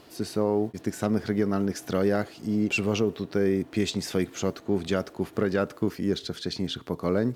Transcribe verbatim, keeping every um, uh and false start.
są w tych samych regionalnych strojach i przywożą tutaj pieśni swoich przodków, dziadków, pradziadków i jeszcze wcześniejszych pokoleń.